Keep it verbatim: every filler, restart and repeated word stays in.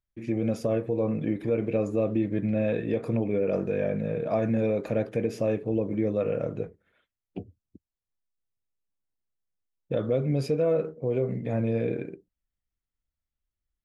iklimine sahip olan ülkeler biraz daha birbirine yakın oluyor herhalde. Yani aynı karaktere sahip olabiliyorlar herhalde. Ya ben mesela hocam yani